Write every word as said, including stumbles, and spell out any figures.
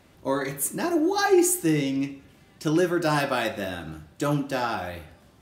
Or it's not a wise thing to live or die by them. Don't die.